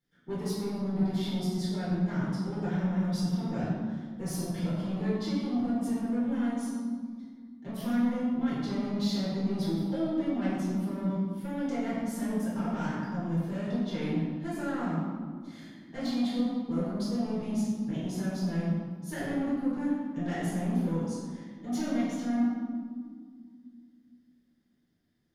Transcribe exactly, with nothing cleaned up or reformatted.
With this Roman edition is describing that, or the Hammer House of Horror. There's some clucking good chicken puns in the replies. And finally, Mike Jennings shared the news we've all been waiting for. Friday episodes are back on the third of June. Huzzah! As usual, welcome to the newbies. Make yourselves known. Settle in with a cuppa and let us know your thoughts. Until next time.